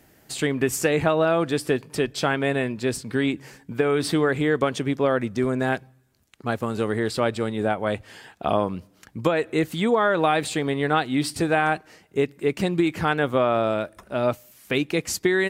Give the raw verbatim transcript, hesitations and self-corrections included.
stream to say hello, just to, to chime in and just greet those who are here. A bunch of people are already doing that. My phone's over here, so I join you that way. Um, but if you are live streaming, you're not used to that, it, it can be kind of a, a fake experience.